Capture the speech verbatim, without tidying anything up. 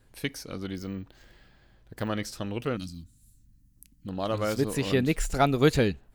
fix, also die sind, da kann man nichts dran rütteln. Also normalerweise. Es wird sich hier nichts dran rütteln.